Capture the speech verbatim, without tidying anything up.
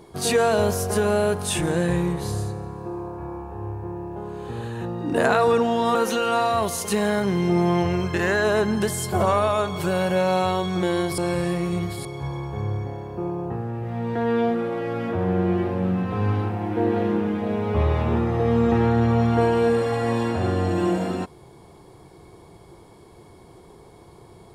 Just a trace. Now it was lost and wounded, this heart that I misplaced.